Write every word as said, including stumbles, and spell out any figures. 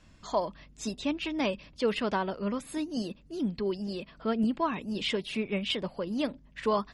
后几天之内就受到了俄罗斯裔、印度裔和尼泊尔裔社区人士的回应，说